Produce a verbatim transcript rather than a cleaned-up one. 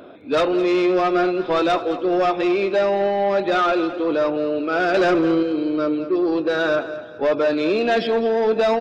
ذرني ومن خلقت وحيدا وجعلت له مالا ممدودا وبنين شهودا